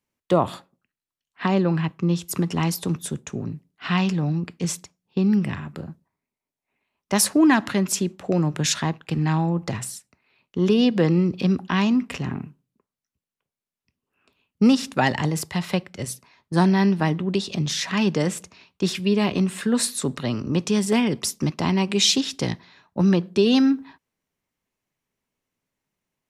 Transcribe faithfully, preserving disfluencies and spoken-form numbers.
Doch Heilung hat nichts mit Leistung zu tun. Heilung ist Hingabe. Das Huna-Prinzip Pono beschreibt genau das. Leben im Einklang. Nicht, weil alles perfekt ist, sondern weil du dich entscheidest, dich wieder in Fluss zu bringen, mit dir selbst, mit deiner Geschichte und mit dem,